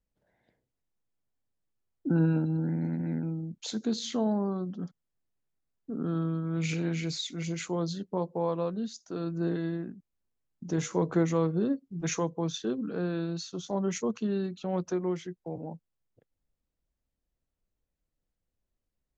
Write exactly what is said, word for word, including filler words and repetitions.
Hmm, ces questions, euh, de- euh, j'ai, j'ai, j'ai choisi par rapport à la liste euh, des, des choix que j'avais, des choix possibles, et ce sont les choix qui, qui ont été logiques pour moi.